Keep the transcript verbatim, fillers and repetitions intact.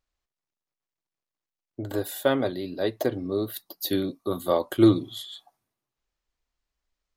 The family later moved to Vaucluse.